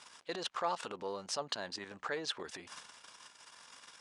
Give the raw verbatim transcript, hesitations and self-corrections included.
It is profitable and sometimes even praiseworthy.